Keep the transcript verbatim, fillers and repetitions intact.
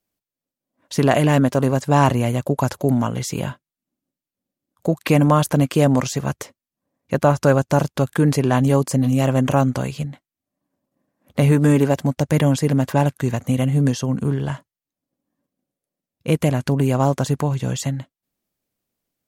Sillä eläimet olivat vääriä ja kukat kummallisia. Kukkien maasta ne kiemursivat ja tahtoivat tarttua kynsillään Joutsenen järven rantoihin. Ne hymyilivät, mutta pedon silmät välkkyivät niiden hymysuun yllä. Etelä tuli ja valtasi pohjoisen.